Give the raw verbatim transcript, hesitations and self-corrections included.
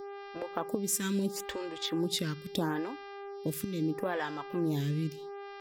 ng'okakubisaamu ekitundu kimu kyakutaano ofuna emitwalo amakumi abiri.